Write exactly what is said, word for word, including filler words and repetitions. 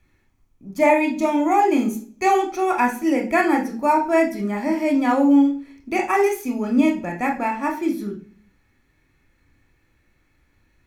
Jerry John Rawlings te ŋu trɔ asi le Ghana dukɔa ƒe dunyahehenyawo ŋu ɖe ale si wònye gbadagba hafi zu